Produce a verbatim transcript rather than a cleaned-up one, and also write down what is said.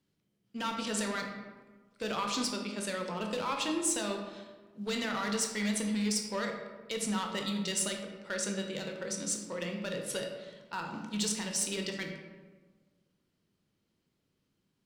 not because there weren't good options, but because there are a lot of good options. So when there are disagreements in who you support, it's not that you dislike the person that the other person is supporting, but it's that um, you just kind of see a different